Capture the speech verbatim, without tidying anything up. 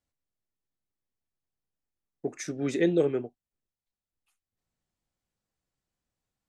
Faut que tu bouges énormément.